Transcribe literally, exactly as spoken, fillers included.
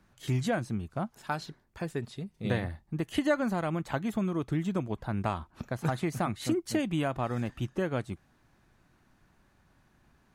길지 않습니까? 사십팔 센티미터. 예. 네. 근데 키 작은 사람은 자기 손으로 들지도 못한다. 그러니까 사실상 신체 비하 발언에 빗대가지고